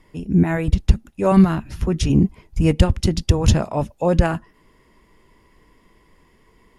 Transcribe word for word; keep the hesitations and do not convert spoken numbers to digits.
married Tokyoma Fujin, the adopted daughter of Oda